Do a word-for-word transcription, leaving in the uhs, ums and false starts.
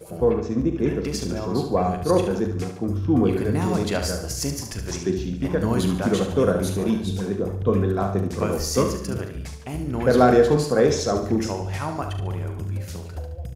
Performance Indicator sono quattro, per esempio il consumo di energia specifica, quindi il kilowattora riferiti per esempio a tonnellate di prodotto. Per l'aria compressa un consumo